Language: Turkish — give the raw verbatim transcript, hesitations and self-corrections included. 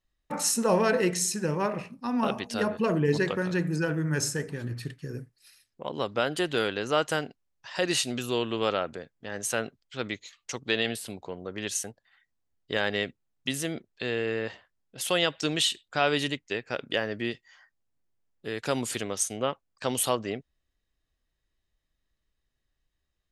Artısı da var, eksisi de var Tabii, ama tabii, yapılabilecek mutlaka. bence güzel bir meslek yani Türkiye'de. Valla bence de öyle. Zaten her işin bir zorluğu var abi. Yani sen tabii ki çok deneyimlisin bu konuda, bilirsin. Yani bizim eee, son yaptığım iş kahvecilikti. Ka- yani bir eee, kamu firmasında, kamusal diyeyim.